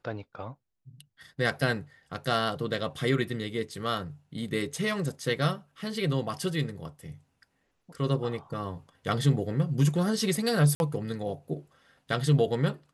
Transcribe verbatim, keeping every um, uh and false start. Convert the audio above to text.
없다니까. 근데 약간 아까도 내가 바이오리듬 얘기했지만 이 내 체형 자체가 한식에 너무 맞춰져 있는 것 같아. 그러다 아, 보니까 양식 먹으면 무조건 한식이 생각날 수밖에 없는 것 같고 양식 먹으면